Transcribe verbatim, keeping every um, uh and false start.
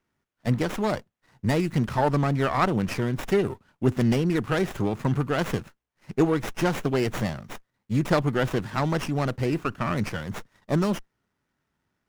And guess what? Now you can call them on your auto insurance too, with the Name Your Price tool from Progressive. It works just the way it sounds. You tell Progressive how much you want to pay for car insurance, and they'll